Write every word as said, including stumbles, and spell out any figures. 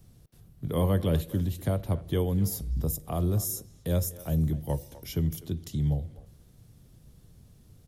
Mit eurer Gleichgültigkeit habt ihr uns das alles erst eingebrockt, schimpfte Timo.